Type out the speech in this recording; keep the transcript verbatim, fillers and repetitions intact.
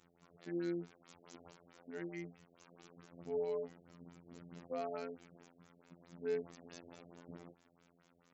two, three, four, five, six,